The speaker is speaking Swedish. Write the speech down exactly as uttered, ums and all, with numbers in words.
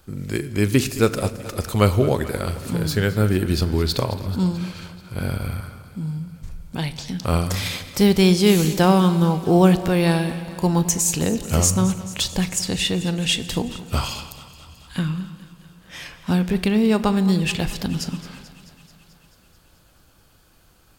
Det, det är viktigt att, att, att komma ihåg det. Mm. Synnerhet när vi, vi som bor i stan. Mm. Uh. Mm. Verkligen. Uh. Du, det är juldagen och året börjar gå mot sitt slut. Det är snart dags för tjugohundratjugotvå. Uh. Ja. Ja, brukar du jobba med nyårslöften och så?